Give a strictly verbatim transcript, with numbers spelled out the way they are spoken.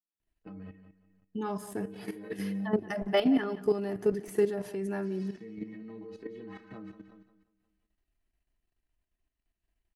Nossa, é, é bem amplo, né? Tudo que você já fez na vida. Sim, eu não gostei de nada.